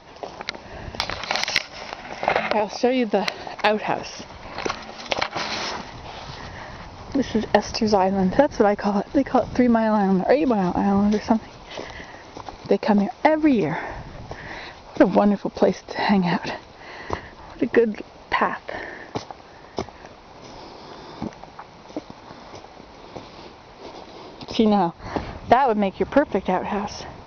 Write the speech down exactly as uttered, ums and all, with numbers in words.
I'll show you the outhouse. This is Esther's Island. That's what I call it. They call it Three Mile Island or Eight Mile Island or something. They come here every year. What a wonderful place to hang out. What a good path. See now, that would make your perfect outhouse.